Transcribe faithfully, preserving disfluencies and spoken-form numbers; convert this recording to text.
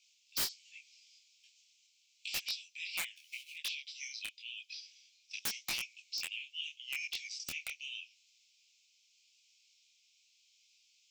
something. Capsule Bay here, and you use up uh, the two kingdoms that I want you to think about.